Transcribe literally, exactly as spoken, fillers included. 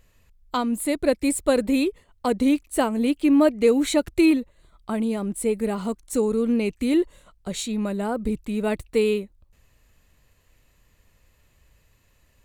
आमचे प्रतिस्पर्धी अधिक चांगली किंमत देऊ शकतील आणि आमचे ग्राहक चोरून नेतील अशी मला भीती वाटते.